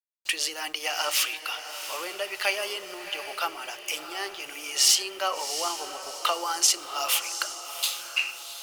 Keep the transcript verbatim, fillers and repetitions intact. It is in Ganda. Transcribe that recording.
Tuzilandi ya Africa olw'endabika yayo ennungi okukamala ennyanja eno yeesinga obuwanvu mu kukka wansi mu Africa.